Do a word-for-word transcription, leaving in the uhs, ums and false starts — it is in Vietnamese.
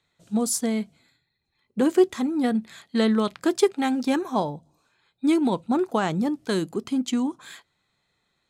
Mô-sê. Đối với thánh nhân, lời luật có chức năng giám hộ, như một món quà nhân từ của Thiên Chúa